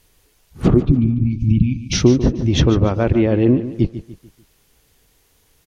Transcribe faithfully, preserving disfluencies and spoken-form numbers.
Fruitu likido disolbagarriaren iturri.